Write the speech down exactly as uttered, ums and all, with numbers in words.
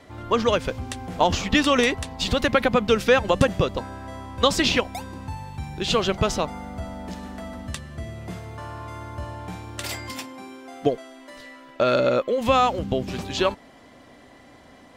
Moi je l'aurais fait. Alors je suis désolé, si toi t'es pas capable de le faire, on va pas être potes hein. Non c'est chiant. C'est chiant, j'aime pas ça. Bon. Euh, on va... On, bon, j'ai un...